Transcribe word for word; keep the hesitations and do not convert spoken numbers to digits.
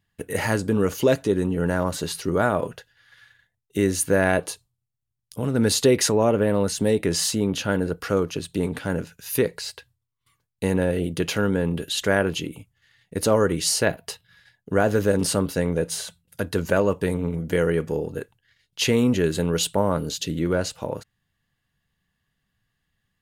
has been reflected in your analysis throughout is that one of the mistakes a lot of analysts make is seeing China's approach as being kind of fixed in a determined strategy. It's already set, rather than something that's a developing variable that changes and responds to U S policy.